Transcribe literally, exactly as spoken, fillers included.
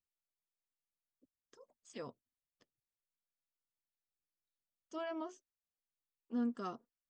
どうしよう。取れます。なんか、